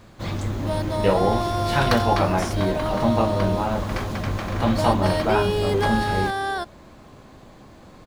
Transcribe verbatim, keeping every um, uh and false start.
เดี๋ยวช่างจะโทรกลับมาทีเขาต้องประเมินว่าต้องซ่อมอะไรบ้างเราต้องใช้